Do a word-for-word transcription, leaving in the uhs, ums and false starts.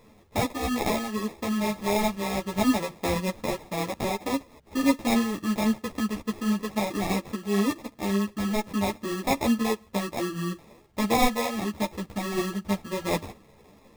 Außerdem einige Bestände sehr, sehr Besonderes vorgestellt werden. Diese kennen ganz bestimmte Bestimmungsverhalten allzu gut und man hat zum Beispiel einen Dachanblick, denkt an die Bewerbung und hat sich dann ein super besetzt.